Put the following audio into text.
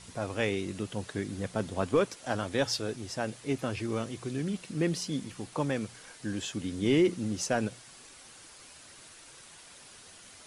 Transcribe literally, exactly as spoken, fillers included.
n'est pas vrai, d'autant qu'il n'y a pas de droit de vote. À l'inverse, Nissan est un géant économique, même si, il faut quand même le souligner, Nissan